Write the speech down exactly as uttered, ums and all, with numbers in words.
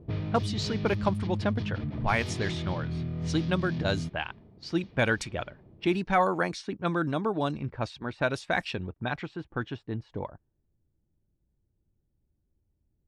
Helps you sleep at a comfortable temperature, quiets their snores. Sleep Number does that. Sleep better together. J D Power ranks Sleep Number number one in customer satisfaction with mattresses purchased in-store.